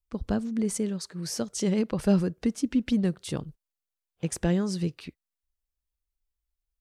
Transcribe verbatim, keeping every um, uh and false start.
pour pas vous blesser lorsque vous sortirez pour faire votre petit pipi nocturne. Expérience vécue.